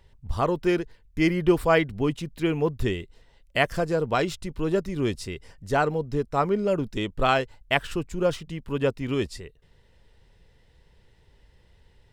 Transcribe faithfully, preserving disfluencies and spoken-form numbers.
ভারতের টেরিডোফাইট বৈচিত্র্যের মধ্যে এক হাজার বাইশটি প্রজাতি রয়েছে, যার মধ্যে তামিলনাড়ুতে প্রায় একশো চুরাশিটি প্রজাতি রয়েছে।